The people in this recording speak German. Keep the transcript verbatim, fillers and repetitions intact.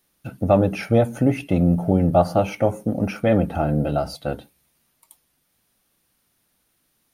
War mit schwer flüchtigen Kohlenwasserstoffen und Schwermetallen belastet.